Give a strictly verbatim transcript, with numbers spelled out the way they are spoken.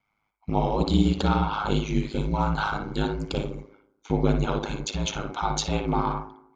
我依家喺愉景灣蘅欣徑，附近有停車場泊車嗎